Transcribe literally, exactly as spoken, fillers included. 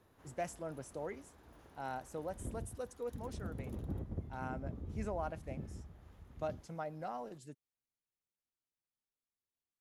is best learned with stories. Uh, so let's let's let's go with Moshe Rabbeinu. Um, he's a lot of things, but to my knowledge, the